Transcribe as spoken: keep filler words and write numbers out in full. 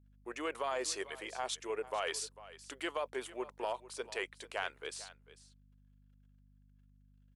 Would you advise him, if he asked your advice, to give up his wood blocks and take to canvas?